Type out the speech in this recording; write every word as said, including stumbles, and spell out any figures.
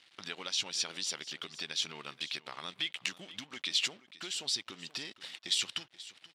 des relations et services avec les comités nationaux olympiques et paralympiques. Du coup, double question, que sont ces comités et surtout,